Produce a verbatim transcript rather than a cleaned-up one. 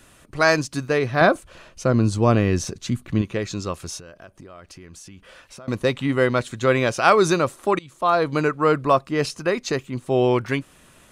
plans did they have? Simon Zwane is Chief Communications Officer at the R T M C. Simon, thank you very much for joining us. I was in a forty-five minute roadblock yesterday checking for drink